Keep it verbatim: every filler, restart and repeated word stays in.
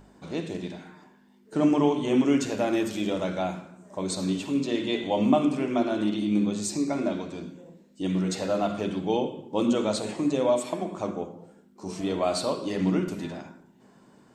되리라. 그러므로 예물을 제단에 드리려다가 거기서 네 형제에게 원망 들을 만한 일이 있는 것이 생각나거든 예물을 제단 앞에 두고 먼저 가서 형제와 화목하고 그 후에 와서 예물을 드리라.